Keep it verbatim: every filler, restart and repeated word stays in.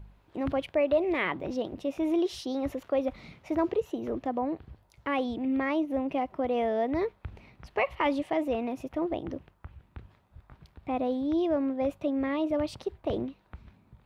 Não pode perder nada, gente. Esses lixinhos, essas coisas, vocês não precisam, tá bom? Aí, mais um que é a coreana. Super fácil de fazer, né? Vocês estão vendo. Pera aí, vamos ver se tem mais. Eu acho que tem.